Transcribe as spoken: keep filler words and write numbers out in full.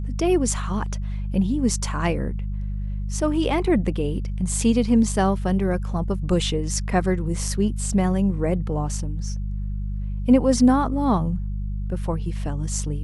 The day was hot, and he was tired. So he entered the gate and seated himself under a clump of bushes covered with sweet-smelling red blossoms. And it was not long before he fell asleep.